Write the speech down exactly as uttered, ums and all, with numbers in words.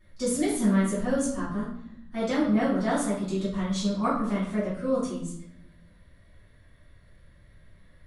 Dismiss him, I suppose, Papa. I don't know what else I could do to punish him or prevent further cruelties.